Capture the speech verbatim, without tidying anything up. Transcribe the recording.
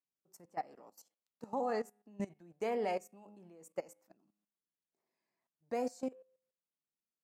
цветя и рози. Тоест, не дойде лесно или естествено. Беше